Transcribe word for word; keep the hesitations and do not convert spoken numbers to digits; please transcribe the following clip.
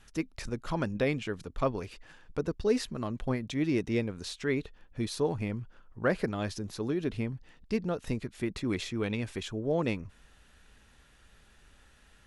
stick to the common danger of the public, but the policeman on point duty at the end of the street, who saw him, recognised and saluted him, did not think it fit to issue any official warning.